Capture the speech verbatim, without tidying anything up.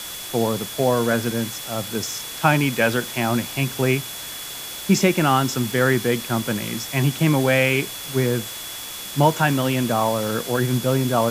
for the poor residents of this tiny desert town, Hinckley. He's taken on some very big companies, and he came away with multi-million dollar or even billion dollar